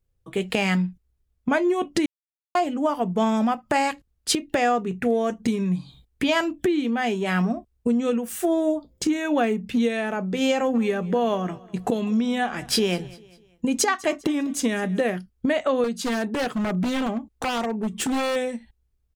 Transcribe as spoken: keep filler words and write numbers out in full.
keken ma nyutti ka ilwoko bongo mapek ci pe obi two tinni pien pii ma iyamo onyo lufur tye wa i pyera abiro wiye aboro i kom mia acel ni cake tin ceng adek me o ceng adek ma bino kot obi cwer